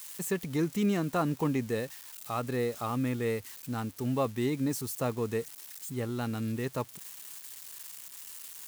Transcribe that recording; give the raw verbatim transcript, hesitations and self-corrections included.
Set ಗೆಲ್ತೀನಿ ಅಂತ ಅನ್ಕೊಂಡಿದ್ದೆ, ಆದ್ರೆ ಆಮೇಲೆ ನಾನ್ ತುಂಬಾ ಬೇಗ್ನೆ ಸುಸ್ತಾಗೋದೆ. ಎಲ್ಲ ನಂದೇ ತಪ್ಪು.